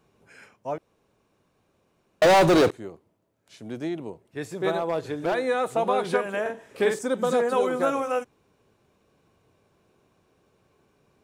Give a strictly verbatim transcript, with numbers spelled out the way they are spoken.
Abi bayağıdır yapıyor. Şimdi değil bu. Kesin Fenerbahçeli. Ben ya sabah akşam kestirip ben atıyorum.